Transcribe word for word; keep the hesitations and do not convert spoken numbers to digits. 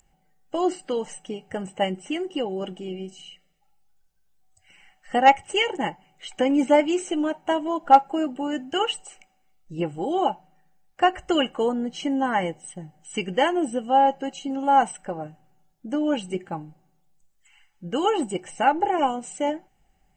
Паустовский Константин Георгиевич. Характерно, что независимо от того, какой будет дождь, его, как только он начинается, всегда называют очень ласково – дождиком. Дождик собрался.